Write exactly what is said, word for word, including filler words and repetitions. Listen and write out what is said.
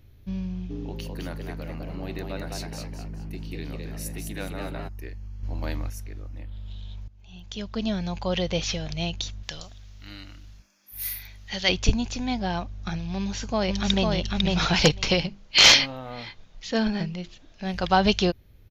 大きくなってからも思い出話ができるので素敵だななんて思いますけどね。ね、記憶には残るでしょうね、きっと。うん、ただいちにちめがあのものすごい雨に雨に晴れてそうなんです。なんかバーベキュー